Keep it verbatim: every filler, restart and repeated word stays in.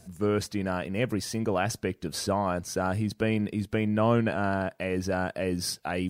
versed in uh, in every single aspect of science. Uh, he's been he's been known uh, as uh, as a